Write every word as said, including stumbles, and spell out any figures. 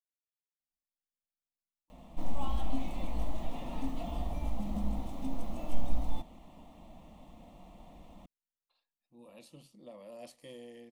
Bueno, eso es, la verdad es que